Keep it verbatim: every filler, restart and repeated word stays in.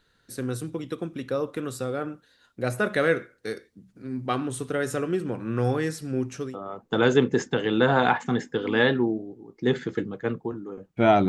Se me hace un poquito complicado que nos hagan gastar, que a ver, eh, vamos otra vez a lo mismo, no es mucho dinero. انت لازم تستغلها احسن استغلال وتلف في المكان كله يعني. فعلا.